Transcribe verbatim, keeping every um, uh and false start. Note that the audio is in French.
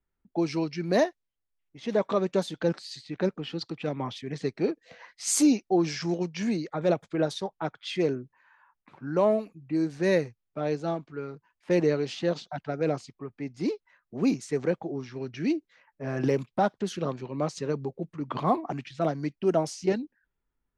qu'aujourd'hui, mais je suis d'accord avec toi sur quelque, sur quelque chose que tu as mentionné, c'est que si aujourd'hui, avec la population actuelle, l'on devait, par exemple, faire des recherches à travers l'encyclopédie, oui, c'est vrai qu'aujourd'hui, euh, l'impact sur l'environnement serait beaucoup plus grand en utilisant la méthode ancienne